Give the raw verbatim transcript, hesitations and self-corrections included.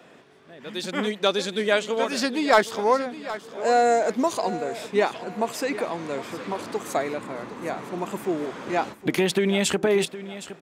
Nee, dat is het nu, dat is het nu juist geworden. Dat is het nu juist geworden. Uh, het mag anders. Ja, het mag zeker anders. Het mag toch veiliger. Ja, voor mijn gevoel. Ja. De ChristenUnie S G P is